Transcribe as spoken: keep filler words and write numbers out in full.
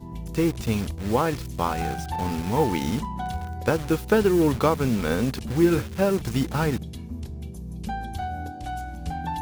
stating wildfires on Maui that the federal government will help the island.